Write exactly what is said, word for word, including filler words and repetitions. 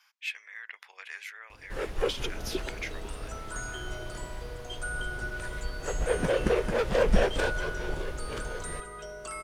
Shamir deployed Israel Air Force jets to patrol it.